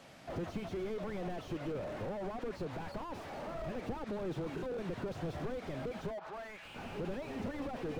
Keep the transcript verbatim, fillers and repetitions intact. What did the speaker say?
to T J Avery, and that should do it. Oral Roberts will back off, and the Cowboys will go into Christmas break, and Big twelve play with an eight and three record.